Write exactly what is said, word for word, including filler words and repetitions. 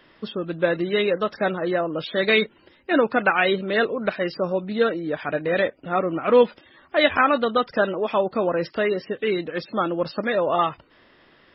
u soo badbaadiyey dadkan ayaa la sheegay inuu ka dhacay meel u dhaxaysa Hobyo iyo Xaradheere. Haarun Macruuf ayaa xaaladda dadkan waxa uu ka waraystay Siciid Cismaan Warsame oo ah